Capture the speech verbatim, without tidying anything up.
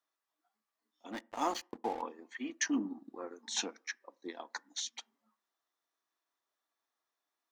and it asked the boy if he too were in search of the alchemist.